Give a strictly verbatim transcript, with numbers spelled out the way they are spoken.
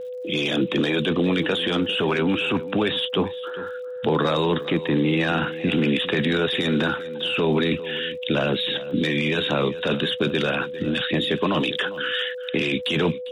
eh, ante medios de comunicación sobre un supuesto borrador que tenía el Ministerio de Hacienda sobre las medidas a adoptar después de la emergencia económica. Eh, quiero